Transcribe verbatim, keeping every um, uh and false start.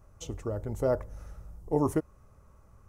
Trek. In fact, over fifty